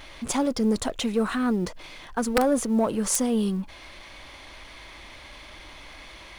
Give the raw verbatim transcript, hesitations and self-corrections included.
Tell it in the touch of your hand, as well as in what you're saying.